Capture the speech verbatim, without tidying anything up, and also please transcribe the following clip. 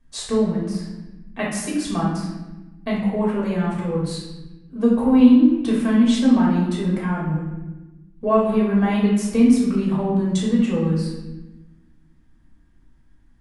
installments at six months and quarterly afterwards. The Queen to furnish the money to the Cardinal, while he remained ostensibly holden to the jewellers.